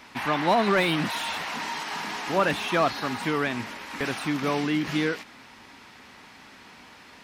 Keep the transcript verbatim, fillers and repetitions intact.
From long range. What a shot from Turin. Get a two-goal lead here.